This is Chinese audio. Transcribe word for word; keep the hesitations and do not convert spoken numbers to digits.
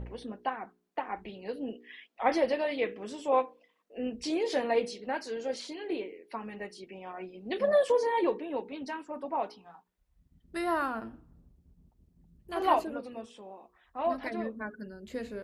不是什么大大病，就是而且这个也不是说嗯精神类疾病，它只是说心理方面的疾病而已。你不能说现在有病有病，这样说多不好听啊。对啊，那他老婆这么说，然后他就他可能确实